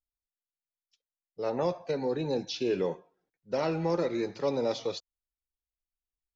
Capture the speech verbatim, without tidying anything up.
La notte morì nel cielo, Dalmor rientrò nella sua stanza.